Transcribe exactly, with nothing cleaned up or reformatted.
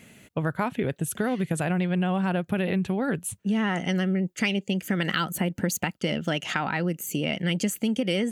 over coffee with this girl because I don't even know how to put it into words. Yeah. And I'm trying to think from an outside perspective, like how I would see it. And I just think it is